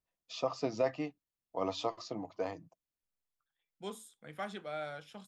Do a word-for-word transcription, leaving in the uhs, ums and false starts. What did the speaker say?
الشخص الذكي ولا الشخص المجتهد؟ بص، ما ينفعش يبقى الشخص